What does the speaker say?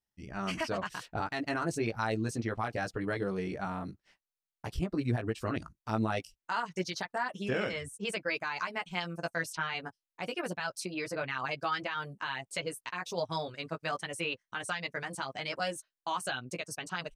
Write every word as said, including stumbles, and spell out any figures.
Um, so, uh, and, and honestly, I listen to your podcast pretty regularly. Um, I can't believe you had Rich Froning on. I'm like, ah, oh, did you check that? He dude. is, he's a great guy. I met him for the first time. I think it was about two years ago now. I had gone down uh, to his actual home in Cookeville, Tennessee on assignment for Men's Health. And it was awesome to get to spend time with